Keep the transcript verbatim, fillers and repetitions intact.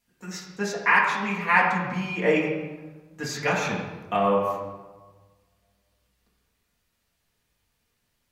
this, this actually had to be a discussion of